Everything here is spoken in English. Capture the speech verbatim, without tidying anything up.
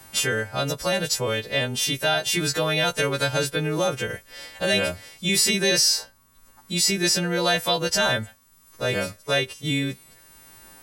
on the planetoid, and she thought she was going out there with a husband who loved her. I think yeah. you see this, you see this in real life all the time. Like, yeah. like you,